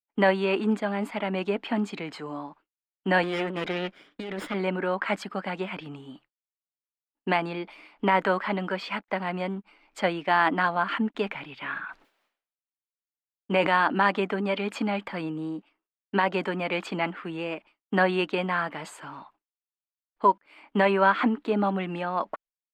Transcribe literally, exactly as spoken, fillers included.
너희의 인정한 사람에게 편지를 주어 너희의 은혜를 예루살렘으로 가지고 가게 하리니 만일 나도 가는 것이 합당하면 저희가 나와 함께 가리라. 내가 마게도냐를 지날 터이니 마게도냐를 지난 후에 너희에게 나아가서 혹 너희와 함께 머물며